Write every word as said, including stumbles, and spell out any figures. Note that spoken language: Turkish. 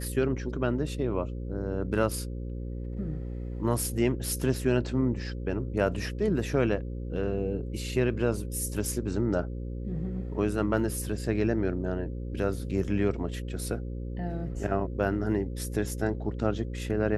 istiyorum çünkü bende şey var. Ee, biraz Hı. nasıl diyeyim, stres yönetimim düşük benim. Ya düşük değil de şöyle, e, iş yeri biraz stresli bizim de. Hı hı. O yüzden ben de strese gelemiyorum yani. Biraz geriliyorum açıkçası. Evet. Ya ben hani stresten kurtaracak bir şeyler